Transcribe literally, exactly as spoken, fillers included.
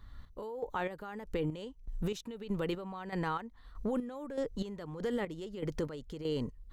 ஓ அழகான பெண்ணே, விஷ்ணுவின் வடிவமான நான் உன்னோடு இந்த முதல் அடியை எடுத்து வைக்கிறேன்.